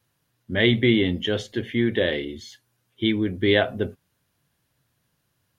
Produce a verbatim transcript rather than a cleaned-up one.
Maybe in just a few days he would be at the